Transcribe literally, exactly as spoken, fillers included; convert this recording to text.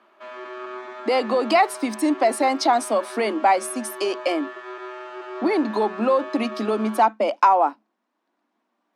Dey go get fifteen percent chance of rain by six a m Wind go blow three kilometers per hour.